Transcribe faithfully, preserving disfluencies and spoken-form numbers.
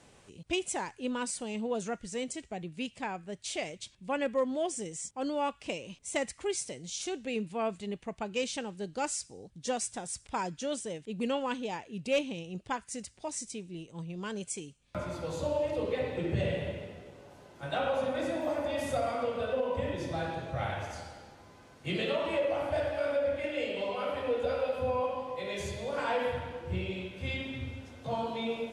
Peter Imaswain, who was represented by the vicar of the church, Venerable Moses Onuoke, said Christians should be involved in the propagation of the gospel, just as Pa Joseph Igbinowahia Idehe impacted positively on humanity. It is for somebody to get prepared, and that was the reason why this servant of the Lord gave his life to Christ. He may not be a perfect man at the beginning, but one thing we thank God for in his life, he keep coming